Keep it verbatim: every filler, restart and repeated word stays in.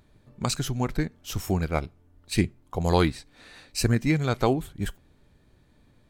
Más que su muerte, su funeral. Sí, como lo oís. Se metía en el ataúd y